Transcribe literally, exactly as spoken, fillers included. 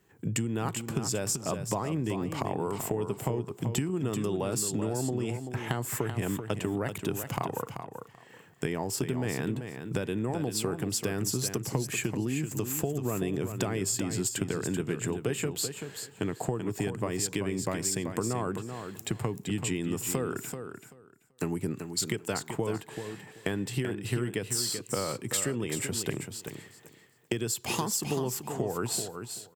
do not do possess, not possess a binding, a binding power, power for the Pope, for the Pope do nonetheless, do nonetheless normally, normally have for have him for a directive, a directive power. power. They also, they demand, also demand that in normal, that in circumstances, normal circumstances the Pope should leave the full running of dioceses to their individual bishops, bishops in accord with the advice given by Saint Bernard to Pope Eugene the Third. And we can and we skip, can that, skip quote. that quote. And here, and here, here it gets, here it gets uh, extremely, uh, extremely interesting. interesting. It is possible, it is possible of course, of course